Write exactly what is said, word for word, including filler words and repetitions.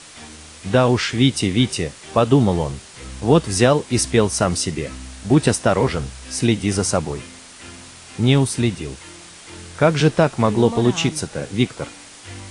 Да уж, Витя, Витя, подумал он, вот взял и спел сам себе: будь осторожен, следи за собой. Не уследил. Как же так могло получиться-то, Виктор?